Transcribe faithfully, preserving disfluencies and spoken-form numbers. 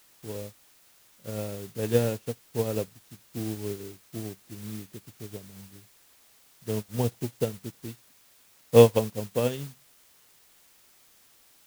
fois, euh, d'aller à chaque fois à la boutique pour, euh, pour obtenir quelque chose à manger. Donc moi je trouve ça un peu triste. Or en campagne,